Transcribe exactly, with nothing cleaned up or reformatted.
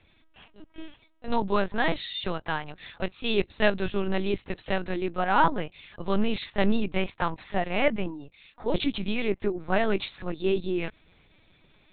Ну, бо знаєш що, Таню, оці псевдожурналісти, псевдоліберали, вони ж самі десь там всередині хочуть вірити у велич своєї